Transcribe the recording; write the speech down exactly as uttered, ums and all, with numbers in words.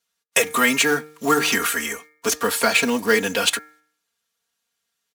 At Grainger, we're here for you with professional-grade industrial